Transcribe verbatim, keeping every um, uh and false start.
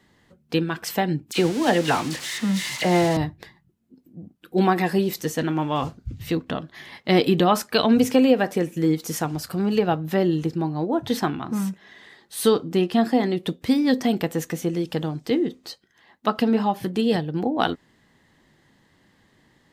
Det är max femtio år ibland. Mm. Eh, och man kanske gifte sig när man var fjorton. Eh, idag, ska, om vi ska leva ett helt liv tillsammans, så kommer vi leva väldigt många år tillsammans. Mm. Så det är kanske en utopi att tänka att det ska se likadant ut. Vad kan vi ha för delmål?